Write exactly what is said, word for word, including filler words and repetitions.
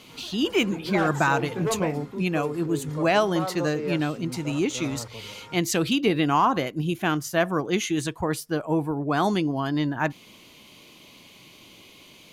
he didn't hear about it until, you know, it was well into the, you know, into the issues. And so he did an audit and he found several issues. Of course, the overwhelming one, and I